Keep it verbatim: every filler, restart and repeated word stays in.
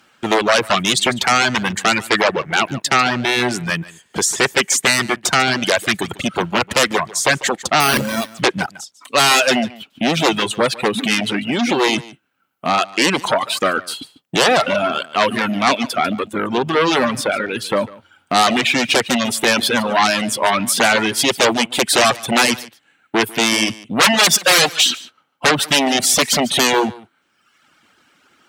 their life on Eastern Time and then trying to figure out what Mountain Time is, and then Pacific Standard Time. You got to think of the people in Winnipeg on Central Time. It's a bit nuts. Uh, and usually those West Coast games are usually uh, eight o'clock starts. Yeah, uh, out here in Mountain Time, but they're a little bit earlier on Saturday. So uh, make sure you check in on the Stamps and the Lions on Saturday. C F L week kicks off tonight with the winless Elks hosting the six and two